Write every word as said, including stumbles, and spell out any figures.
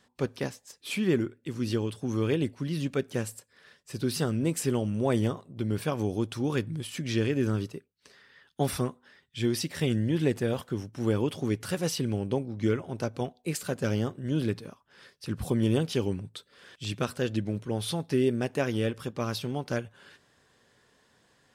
podcast. Suivez-le et vous y retrouverez les coulisses du podcast. C'est aussi un excellent moyen de me faire vos retours et de me suggérer des invités. Enfin, j'ai aussi créé une newsletter que vous pouvez retrouver très facilement dans Google en tapant Extraterrien Newsletter. C'est le premier lien qui remonte. J'y partage des bons plans santé, matériel, préparation mentale.